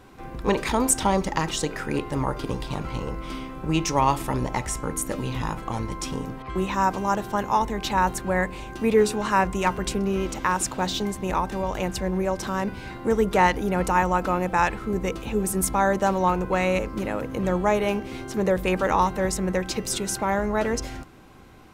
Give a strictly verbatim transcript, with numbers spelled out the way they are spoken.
When it comes time to actually create the marketing campaign, we draw from the experts that we have on the team. We have a lot of fun author chats where readers will have the opportunity to ask questions and the author will answer in real time, really get, you know, dialogue going about who the, who has inspired them along the way, you know, in their writing, some of their favorite authors, some of their tips to aspiring writers.